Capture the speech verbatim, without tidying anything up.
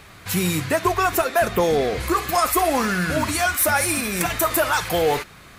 de Douglas Alberto, Grupo Azul, Uriel Said, Cacha Cerraco.